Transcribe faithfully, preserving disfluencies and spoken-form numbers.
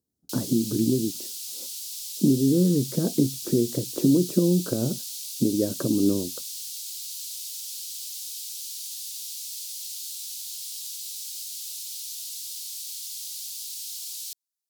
ahaiguru y'ebicu. Nirireebeka ekicweka kimwe kyonka niryaka munonga.